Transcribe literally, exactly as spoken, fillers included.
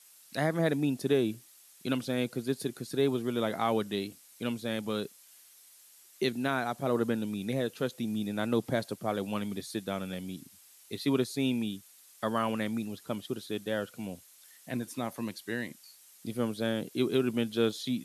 I haven't had a meeting today. You know what I'm saying? Because it's because today was really like our day. You know what I'm saying? But if not, I probably would have been in the meeting. They had a trustee meeting, and I know Pastor probably wanted me to sit down in that meeting. If she would have seen me around when that meeting was coming, she would have said, Darius, come on. And it's not from experience. You feel what I'm saying? It, it would have been just, she